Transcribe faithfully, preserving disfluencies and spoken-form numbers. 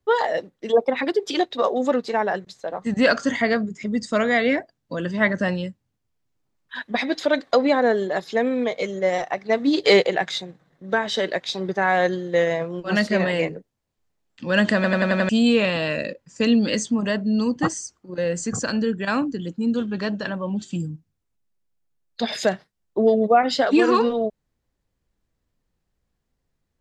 لكن الحاجات التقيلة بتبقى اوفر وتقيلة على قلبي الصراحة. دي اكتر حاجة بتحبي تتفرجي عليها ولا في حاجة تانية؟ بحب اتفرج قوي على الافلام الاجنبي، آه، الاكشن. بعشق الاكشن بتاع وانا الممثلين كمان الاجانب. وانا كمان في آه، فيلم اسمه ريد نوتس و6 اندر جراوند، الاتنين دول بجد انا بموت فيهم. تحفة. وبعشق فيهم. برضو